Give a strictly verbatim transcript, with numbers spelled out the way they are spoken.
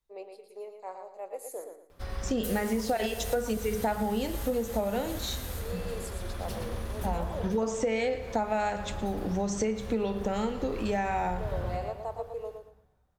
que vinha carro atravessando. Sim, mas isso aí, tipo assim, vocês estavam indo pro restaurante? Isso, a gente estava indo. Tá. Você tava, tipo, você de pilotando e a... Não, ela tava pilotando